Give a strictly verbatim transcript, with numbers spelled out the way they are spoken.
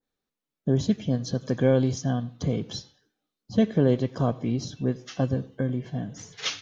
The recipients of the Girly Sound tapes circulated copies with other early fans.